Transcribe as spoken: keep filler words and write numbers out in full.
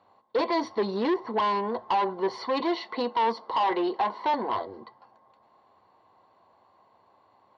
It is the youth wing of the Swedish People's Party of Finland.